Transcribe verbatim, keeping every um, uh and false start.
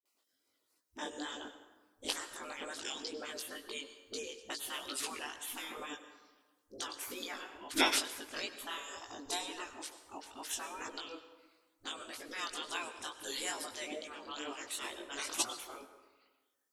En uh, ja, dan waren het al die mensen die, die hetzelfde voelen, samen dat vieren of dat ze het verdriet uh, delen of, of, of zo. En dan, dan gebeurt dat ook, dat de heel veel dingen die me belangrijk zijn, en dat is een soort van